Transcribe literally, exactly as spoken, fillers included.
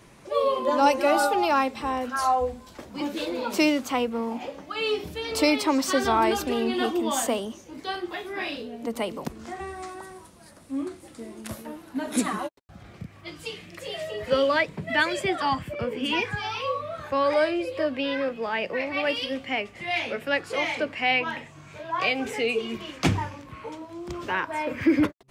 Light goes from the iPad to the table to Thomas's eyes, meaning he can see the table. The light bounces off of here, follows the beam of light all the way to the peg, reflects off the peg into that.